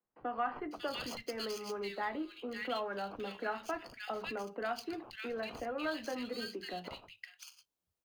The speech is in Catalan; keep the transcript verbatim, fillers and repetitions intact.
Fagòcits del sistema immunitari inclouen els macròfags, els neutròfils i les cèl·lules dendrítiques.